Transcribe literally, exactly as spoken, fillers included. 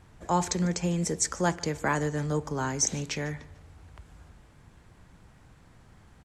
often retains its collective rather than localized nature.